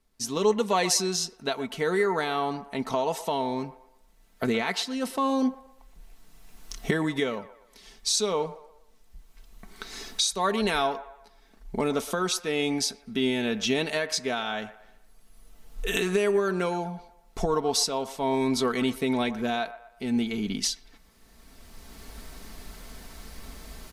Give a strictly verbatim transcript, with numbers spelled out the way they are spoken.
These little devices that we carry around and call a phone, are they actually a phone? Here we go. So, starting out, one of the first things, being a Gen X guy, there were no portable cell phones or anything like that in the eighties.